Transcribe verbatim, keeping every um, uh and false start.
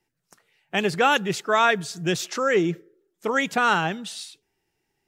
And as God describes this tree three times